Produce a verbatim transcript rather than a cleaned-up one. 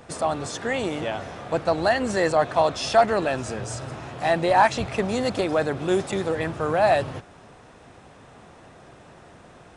on the screen, yeah. but the lenses are called shutter lenses, and they actually communicate whether Bluetooth or infrared.